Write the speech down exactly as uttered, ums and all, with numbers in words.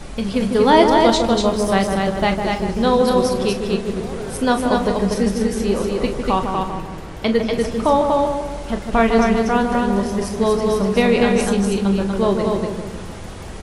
In his delight, Koshkov lost sight of the fact that his nose was caked with snuff of the consistency of thick coffee, and that his coat had parted in front and was disclosing some very unseemly underclothing.